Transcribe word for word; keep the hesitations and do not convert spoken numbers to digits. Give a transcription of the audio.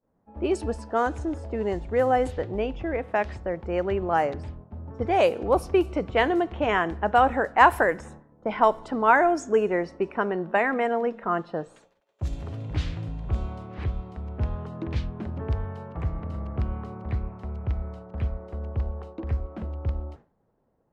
These Wisconsin students realize that nature affects their daily lives. Today, we'll speak to Jenna McCann about her efforts to help tomorrow's leaders become environmentally conscious.